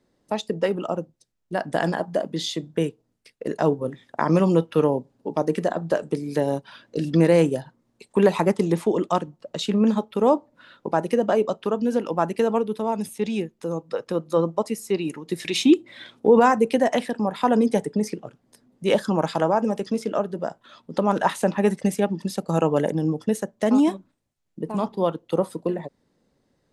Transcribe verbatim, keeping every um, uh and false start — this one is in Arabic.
ينفعش تبدأي بالأرض. لا، ده أنا أبدأ بالشباك الأول، أعمله من التراب، وبعد كده أبدأ بالمراية. كل الحاجات اللي فوق الأرض أشيل منها التراب، وبعد كده بقى يبقى التراب نزل. وبعد كده برضو طبعا السرير، تنض- تظبطي السرير وتفرشيه. وبعد كده آخر مرحلة إن أنت هتكنسي الأرض. دي آخر مرحلة بعد ما تكنسي الأرض بقى. وطبعا الأحسن حاجة تكنسيها بمكنسة كهرباء، لأن المكنسة التانية صح صح. بتنطور التراب في كل حاجة.